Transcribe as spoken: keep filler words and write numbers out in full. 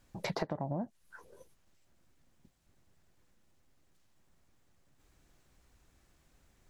이렇게 되더라고요.